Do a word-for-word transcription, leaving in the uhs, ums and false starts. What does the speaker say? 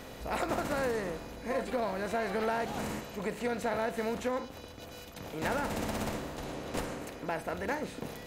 Vamos a ver. Let's go. Ya sabes, con like, suscripción se agradece mucho. Y nada, bastante nice.